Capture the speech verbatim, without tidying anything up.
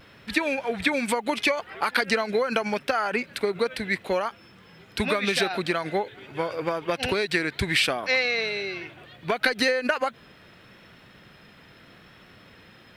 ubyumva gutyo akagira ngo wenda motari twebwe tubikora tugamije kugira ngo batwegere tubishaka bakagenda